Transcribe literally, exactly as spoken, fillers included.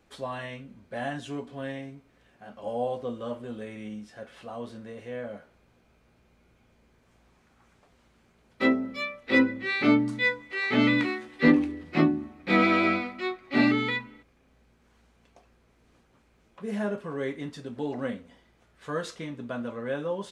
flying, bands were playing, and all the lovely ladies had flowers in their hair. They had a parade into the bull ring. First came the banderilleros